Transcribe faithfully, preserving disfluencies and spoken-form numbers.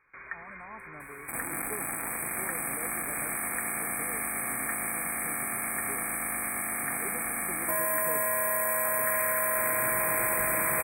on and off numbers.